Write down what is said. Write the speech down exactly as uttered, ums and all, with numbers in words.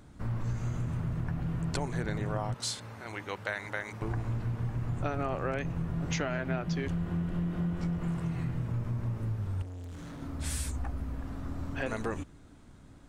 Don't hit any rocks, and we go bang, bang, boom. I know it, right? I'm trying not to. Remember,